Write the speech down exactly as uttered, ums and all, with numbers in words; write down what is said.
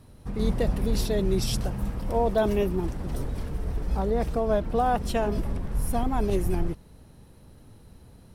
Pitat više ništa. Odam ne znam kuda. A lijekove plaćam, sama ne znam.